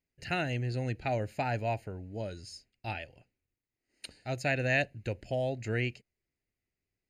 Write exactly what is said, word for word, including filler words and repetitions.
time, his only Power Five offer was Iowa. Outside of that, DePaul, Drake,